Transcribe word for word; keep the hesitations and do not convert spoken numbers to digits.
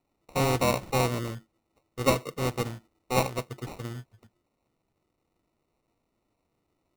follow that formally without the open lot repetition.